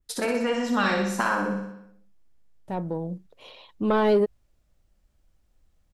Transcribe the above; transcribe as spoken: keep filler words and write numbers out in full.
três vezes mais, sabe? Tá bom. Mas